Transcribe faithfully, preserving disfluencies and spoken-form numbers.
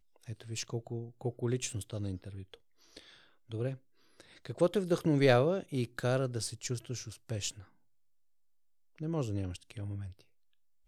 Ето виж колко, колко лично стана интервюто. Добре. Какво те вдъхновява и кара да се чувстваш успешна? Не може да нямаш такива моменти.